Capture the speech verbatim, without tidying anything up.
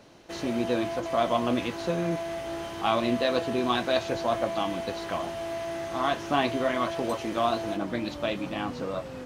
see me doing Subscribe Unlimited two. I will endeavour to do my best, just like I've done with this guy. Alright, thank you very much for watching, guys. I'm going to bring this baby down to a